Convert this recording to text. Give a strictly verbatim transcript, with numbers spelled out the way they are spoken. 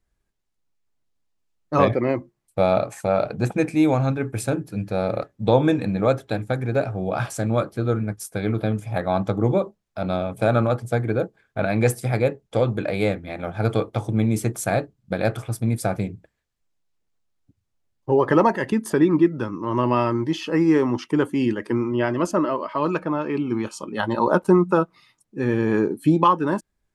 اه فاهم؟ تمام. ف ف definitely مية في المية انت ضامن ان الوقت بتاع الفجر ده هو احسن وقت تقدر انك تستغله وتعمل فيه حاجه. وعن تجربه انا فعلا وقت الفجر ده انا انجزت فيه حاجات تقعد بالايام. يعني لو الحاجه تقعد- تاخد مني ست ساعات بلاقيها تخلص مني في ساعتين. هو كلامك اكيد سليم جدا، انا ما عنديش اي مشكله فيه، لكن يعني مثلا أو- هقول لك انا ايه اللي بيحصل. يعني اوقات انت آه، في بعض ناس